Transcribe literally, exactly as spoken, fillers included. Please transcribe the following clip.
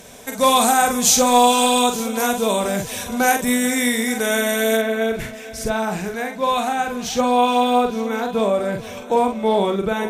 گوهر شاد نداره مدینه، صحنه گوهر شاد نداره ام البنین.